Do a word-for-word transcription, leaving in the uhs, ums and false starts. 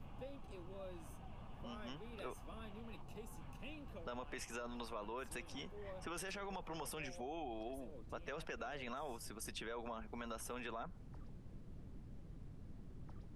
think it was. Uhum. Dá uma pesquisada nos valores aqui. Se você achar alguma promoção de voo ou até hospedagem lá, ou se você tiver alguma recomendação de lá,